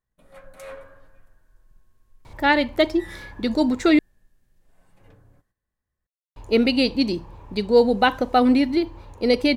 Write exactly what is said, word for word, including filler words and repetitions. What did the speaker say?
Kare tati digo bu coyu e mbege ɗiɗi digo bu bakka pawdirdi ina ke